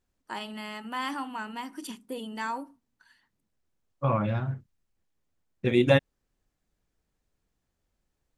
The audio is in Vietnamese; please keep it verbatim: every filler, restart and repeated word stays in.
Toàn là ma không mà ma có trả tiền đâu. Rồi á, tại vì đây